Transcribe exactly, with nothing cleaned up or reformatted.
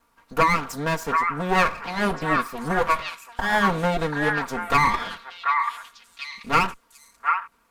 God's message. We are all beautiful. You are all made in the image of God. That's